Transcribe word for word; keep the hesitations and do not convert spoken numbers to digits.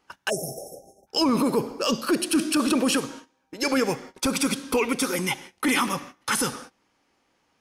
어이구, 그, 그, 저, 저기 좀 보시오. 여보, 여보, 저기, 저기 돌부처가 있네. 그래, 한번 가서